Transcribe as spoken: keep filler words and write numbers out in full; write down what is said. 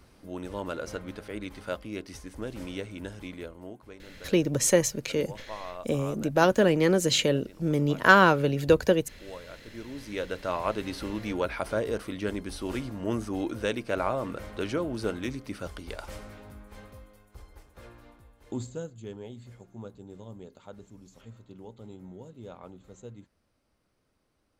نظام الأسد بتفعيل اتفاقية استثمار مياه נהר اليرموك בين צריך להתבסס, וכשדיברת על העניין הזה של מניעה ולבדוק את הרצ... ويعتبر زيادة عدد السدود والحفائر في الجانب السوري منذ ذلك العام تجاوزا للاتفاقية. أستاذ جامعي في حكومة النظام يتحدث لصحيفة الوطن الموالية عن الفساد